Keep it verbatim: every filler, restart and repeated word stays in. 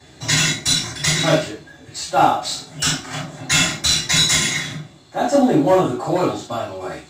touch it. It stops. That's only one of the coils, by the way.